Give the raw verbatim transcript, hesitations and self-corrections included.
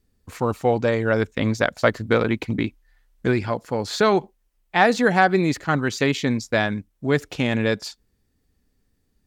for a full day or other things, that flexibility can be really helpful. So as you're having these conversations then with candidates,